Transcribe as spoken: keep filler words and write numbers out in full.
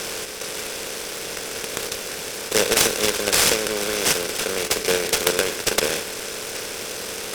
There isn't even a single reason for me to go to the lake today.